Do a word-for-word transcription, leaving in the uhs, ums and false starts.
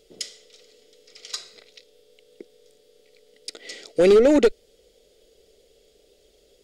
When you load a